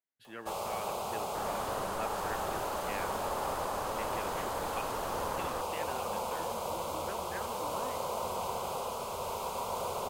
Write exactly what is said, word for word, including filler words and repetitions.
If you ever saw Caleb Burns on the left side field again, and get a triple top, you know, standing up at third, well, well, down the line.